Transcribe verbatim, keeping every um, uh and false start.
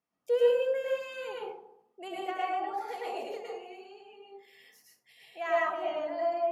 จริงดิดีใจด้วยอยากเห็นเลย